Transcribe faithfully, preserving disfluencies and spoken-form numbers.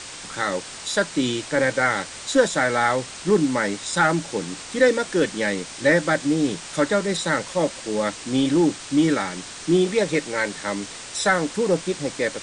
ข่าวสตรีแคนาดาเสื้อสายลาวรุ่นใหม่สามคนที่ได้มาเกิดใหญ่และบัดนี้เขาเจ้าได้สร้างครอบครัวมีลูกมีหลานมีเวียกเฮ็ดงานทำสร้างธุรกิจให้แก่